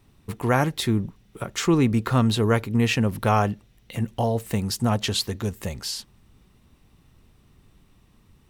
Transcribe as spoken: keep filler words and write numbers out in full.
Gratitude uh, truly becomes a recognition of God in all things, not just the good things.